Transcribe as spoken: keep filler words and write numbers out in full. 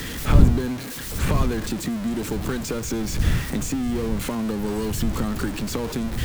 husband, father to two beautiful princesses, and C E O and founder of Orosu Concrete Consulting.